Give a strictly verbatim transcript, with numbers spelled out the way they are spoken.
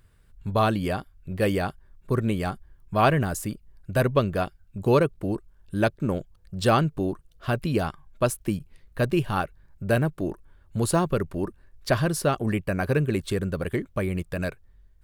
பாலியா, கயா, புர்னியா, வாரணாசி, தர்பங்கா, கோரக்பூர், லக்னோ, ஜான்பூர், ஹதியா, பஸ்தி, கதிஹார், தனபூர், முசாபர்பூர், சஹர்சா உள்ளிட்ட நகரங்களைச் சேர்ந்தவர்கள் பயணித்தனர்.